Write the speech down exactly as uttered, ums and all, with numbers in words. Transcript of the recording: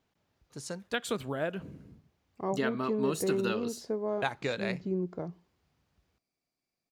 Decks with red. Yeah, mo- most of those. That good, eh?